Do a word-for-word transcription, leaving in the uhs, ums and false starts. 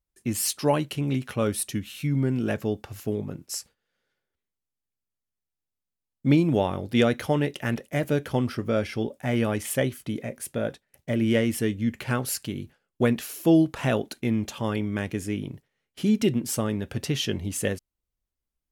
is strikingly close to human-level performance. Meanwhile, the iconic and ever-controversial A I safety expert Eliezer Yudkowsky went full pelt in Time magazine. He didn't sign the petition, he says.